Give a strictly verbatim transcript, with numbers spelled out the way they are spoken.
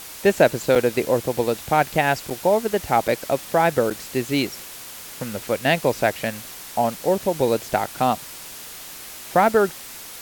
This episode of the OrthoBullets podcast will go over the topic of Freiberg's disease from the foot and ankle section on ortho bullets dot com. Freiberg